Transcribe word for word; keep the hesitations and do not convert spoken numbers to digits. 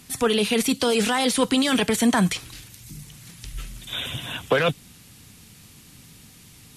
por el ejército de Israel. Su opinión, representante. Bueno,